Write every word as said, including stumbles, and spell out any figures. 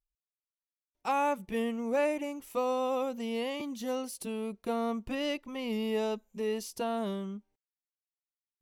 I've been waiting for the angels to come pick me up this time.